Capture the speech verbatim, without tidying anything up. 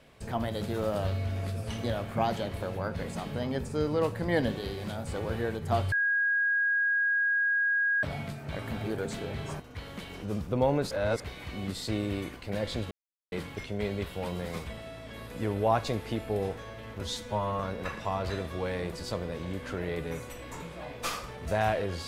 Coming to do a, you know, project for work or something, it's a little community, you know, so we're here to talk to you know, our computer screens. The, the moments as you see connections made, the community forming, you're watching people respond in a positive way to something that you created. That is